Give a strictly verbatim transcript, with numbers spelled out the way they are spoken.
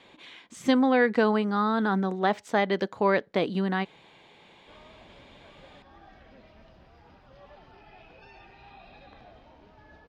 Similar going on on the left side of the court that you and I